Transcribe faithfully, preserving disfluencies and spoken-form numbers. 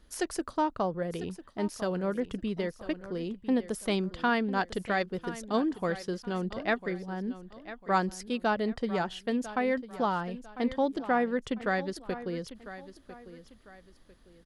Six o'clock already, Six o'clock and so in order to be there quickly, and at the same time not to drive with his own horses known to everyone, Vronsky got into Yashvin's hired fly and told the driver to drive as quickly as possible.